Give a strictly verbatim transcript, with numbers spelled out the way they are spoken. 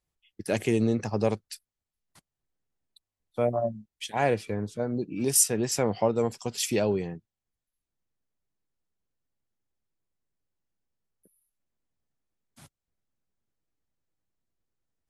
اتاكد ان انت حضرت. فمش عارف يعني، فاهم؟ لسه لسه الحوار ده ما فكرتش فيه قوي يعني.